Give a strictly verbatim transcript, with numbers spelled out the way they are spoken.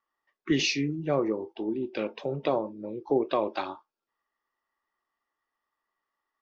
必须要有独立的通道能够到达。